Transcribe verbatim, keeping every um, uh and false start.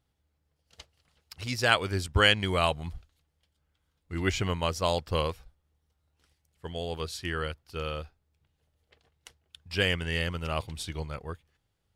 he's out with his brand new album. We wish him a mazal tov from all of us here at uh, J M and the A M and the Nachum Segal Network.